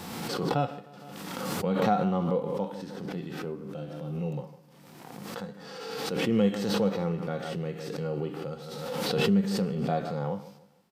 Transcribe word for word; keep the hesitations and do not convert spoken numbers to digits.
So perfect. Work out a number of boxes completely filled with bags by Norma. Okay. So if she makes, let's work out how many bags she makes in a week first. So she makes seventeen bags an hour.